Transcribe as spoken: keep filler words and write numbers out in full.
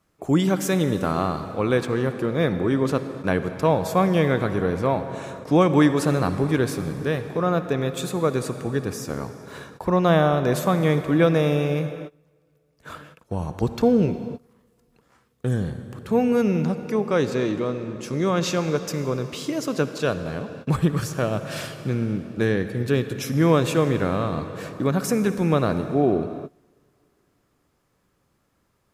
고이 학생입니다. 원래 저희 학교는 모의고사 날부터 수학여행을 가기로 해서 구월 모의고사는 안 보기로 했었는데 코로나 때문에 취소가 돼서 보게 됐어요. 코로나야 내 수학여행 돌려내. 와, 보통 네, 보통은 학교가 이제 이런 중요한 시험 같은 거는 피해서 잡지 않나요? 모의고사는 네, 굉장히 또 중요한 시험이라 이건 학생들뿐만 아니고